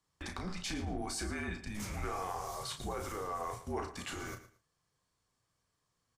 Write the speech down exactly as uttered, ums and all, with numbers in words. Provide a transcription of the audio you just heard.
Come dicevo, se vedete una squadra vortice